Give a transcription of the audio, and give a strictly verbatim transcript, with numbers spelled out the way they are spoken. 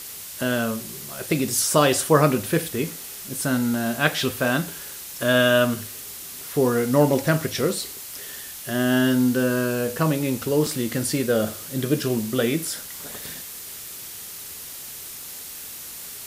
um, I think it's size four hundred fifty. It's an uh, actual fan um, for normal temperatures. And uh, coming in closely, you can see the individual blades.